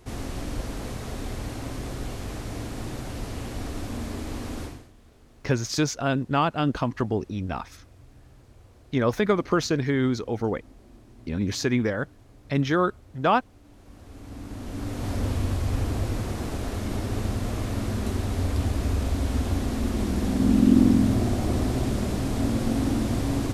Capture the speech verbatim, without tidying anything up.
Because it's just un- not uncomfortable enough. You know, think of the person who's overweight. You know, you're sitting there and you're not